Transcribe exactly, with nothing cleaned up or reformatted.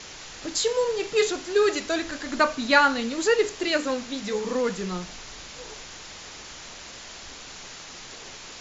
Почему мне пишут люди только когда пьяные? Неужели в трезвом виде, уродина?